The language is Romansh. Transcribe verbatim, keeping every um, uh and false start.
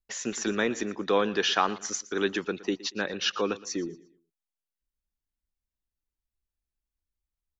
essenzialmein in gudogn da schanzas per la giuventetgna en scolaziun.